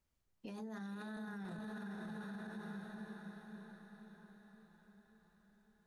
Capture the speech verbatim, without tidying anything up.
原来。